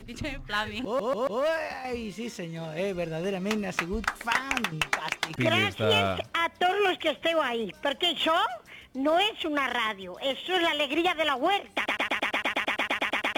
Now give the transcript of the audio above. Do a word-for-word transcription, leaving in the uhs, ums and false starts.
Dice Flami. Oh, oh, oh, ay, sí senyor, eh, verdaderament ha sigut fantàstic. Gràcies a tots els que esteu ahí, perquè això no és una ràdio, això és l'alegria de la huerta.